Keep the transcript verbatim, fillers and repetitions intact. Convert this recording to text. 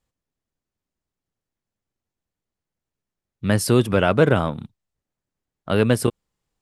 मैं सोच बराबर रहा हूँ। अगर मैं सोच